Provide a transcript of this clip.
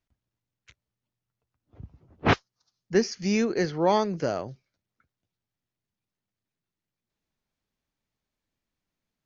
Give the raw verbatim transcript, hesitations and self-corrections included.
This view is wrong though.